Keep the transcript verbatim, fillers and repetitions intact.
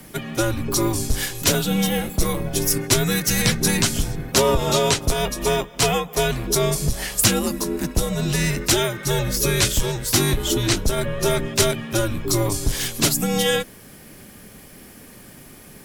так далеко, даже не хочется подойти, ты полегко. Стрелок Купидона летят, но не слышу, не слышу я так, так, так далеко. Просто не